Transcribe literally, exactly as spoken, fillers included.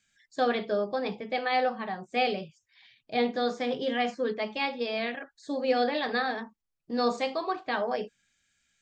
sobre todo con este tema de los aranceles. Entonces, y resulta que ayer subió de la nada. No sé cómo está hoy.